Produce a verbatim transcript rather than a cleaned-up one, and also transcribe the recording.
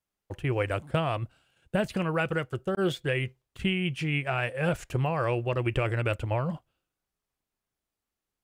T O A dot com. That's going to wrap it up for Thursday. T G I F tomorrow. What are we talking about tomorrow?